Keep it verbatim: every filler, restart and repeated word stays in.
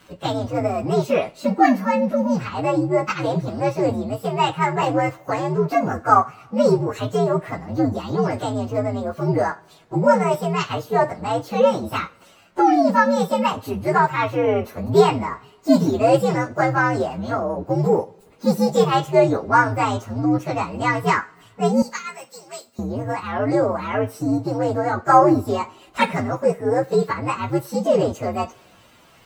概念车的内饰是贯穿中控台的一个大连屏的设计，那现在看外观还原度这么高，内部还真有可能就沿用了概念车的那个风格。不过呢，现在还需要等待确认一下。动力方面，现在只知道它是纯电的，具体的性能官方也没有公布。据悉，这台车有望在成都车展亮相。那 E 八 的定位比银河 L 六、L 七 定位都要高一些，它可能会和非凡的 F 七 这类车在